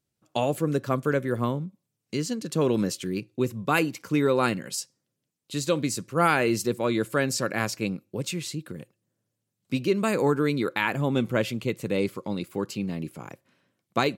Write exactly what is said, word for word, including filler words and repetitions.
all from the comfort of your home, isn't a total mystery with Byte clear aligners. Just don't be surprised if all your friends start asking, what's your secret? Begin by ordering your at-home impression kit today for only fourteen ninety-five dollars. Byte